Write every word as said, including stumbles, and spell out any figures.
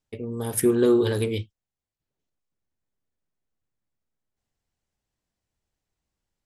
Em uh, phiêu lưu hay là cái gì?